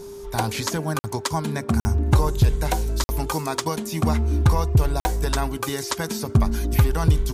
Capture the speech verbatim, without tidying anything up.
Time she said when I go come neck, go cheddar. So from come my body wa, go dollar. Tell her we dey expect supper. If you don't need to